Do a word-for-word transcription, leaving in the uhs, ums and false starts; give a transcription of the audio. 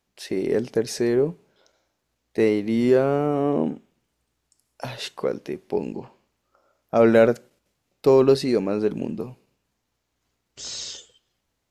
Sí, el tercero. Te diría... Ay, ¿cuál te pongo? Hablar todos los idiomas del mundo.